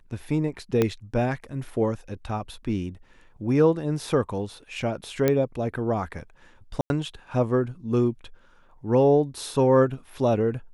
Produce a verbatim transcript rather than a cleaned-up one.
The Phoenix daced back and forth at top speed, wheeled in circles, shot straight up like a rocket, plunged, hovered, looped, rolled, soared, fluttered,